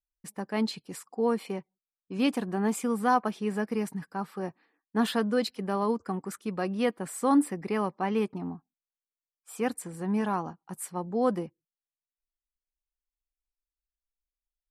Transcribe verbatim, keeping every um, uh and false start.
стаканчики с кофе. Ветер доносил запахи из окрестных кафе. Наша дочь кидала уткам куски багета, солнце грело по-летнему. Сердце замирало от свободы